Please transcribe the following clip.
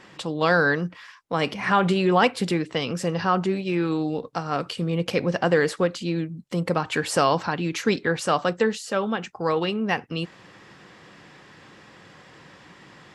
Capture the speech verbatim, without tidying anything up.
to learn, like, how do you like to do things, and how do you uh, communicate with others? What do you think about yourself? How do you treat yourself? Like, there's so much growing that needs